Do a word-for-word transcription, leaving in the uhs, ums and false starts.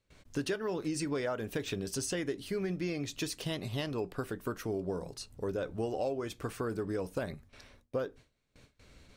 The general easy way out in fiction is to say that human beings just can't handle perfect virtual worlds, or that we'll always prefer the real thing. But